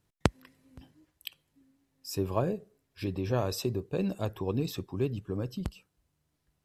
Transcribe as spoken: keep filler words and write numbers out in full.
C'est vrai, j'ai déjà assez de peine à tourner ce poulet diplomatique.